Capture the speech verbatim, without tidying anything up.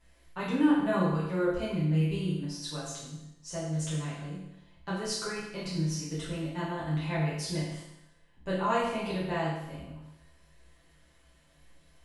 "I do not know what your opinion may be, Missus Weston," said Mister Knightley, "of this great intimacy between Emma and Harriet Smith, but I think it a bad thing."